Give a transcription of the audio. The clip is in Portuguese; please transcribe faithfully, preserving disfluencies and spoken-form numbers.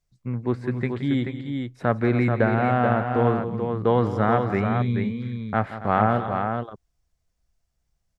Você tem que saber lidar, do- dosar bem a fala.